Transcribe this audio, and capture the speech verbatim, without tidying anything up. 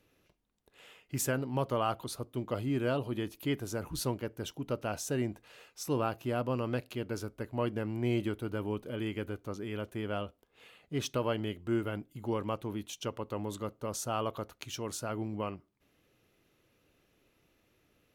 Hiszen ma találkozhattunk a hírrel, hogy egy kétezer-huszonkettes kutatás szerint Szlovákiában a megkérdezettek majdnem négyötöde volt elégedett az életével. És tavaly még bőven Igor Matovics csapata mozgatta a szálakat kisországunkban.